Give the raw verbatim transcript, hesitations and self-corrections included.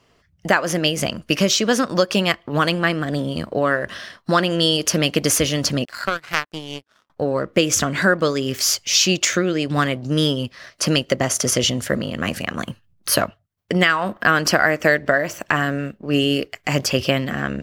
that was amazing because she wasn't looking at wanting my money or wanting me to make a decision to make her happy or based on her beliefs. She truly wanted me to make the best decision for me and my family. So now on to our third birth. Um, we had taken um,